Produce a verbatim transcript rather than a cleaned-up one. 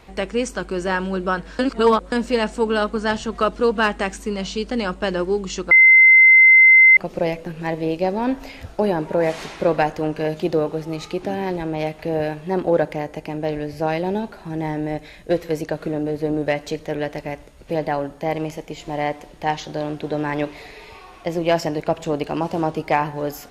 vettek részt a közelmúltban. Önféle foglalkozásokkal próbálták színesíteni a pedagógusok. A projektnek már vége van, olyan projektet próbáltunk kidolgozni és kitalálni, amelyek nem órakereteken belül zajlanak, hanem ötvözik a különböző műveltségterületeket, például természetismeret, társadalomtudományok. Ez ugye azt jelenti, hogy kapcsolódik a matematikához,